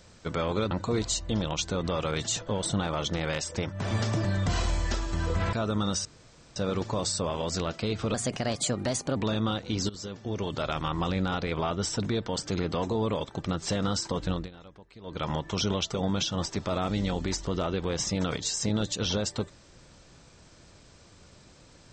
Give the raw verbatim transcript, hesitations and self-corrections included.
Beograd, Janković i Miloš Teodorović. Ovo su najvažnije vesti. Kadama na severu Kosova vozila Kejfora se kreću bez problema izuzev u Rudarama. Malinari i vlada Srbije postigli dogovor, otkupna cena sto dinara po kilogramu. Tužilaštvo je umešanosti Paravinja u ubistvo Dade Vujasinović. Sinoć žestok